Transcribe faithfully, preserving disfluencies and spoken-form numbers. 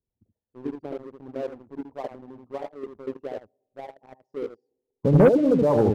When working in the doubles,